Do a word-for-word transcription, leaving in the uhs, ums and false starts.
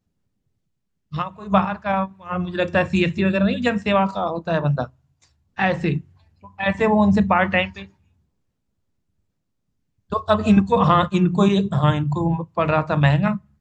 हाँ कोई बाहर का, हाँ मुझे लगता है सी एस सी वगैरह नहीं, जन सेवा का होता है बंदा, ऐसे। तो ऐसे वो उनसे पार्ट टाइम पे। तो अब इनको, हाँ इनको ये, हाँ इनको पड़ रहा था महंगा।